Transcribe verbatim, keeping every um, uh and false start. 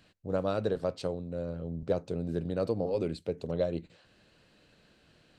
una madre faccia un, un piatto in un determinato modo rispetto magari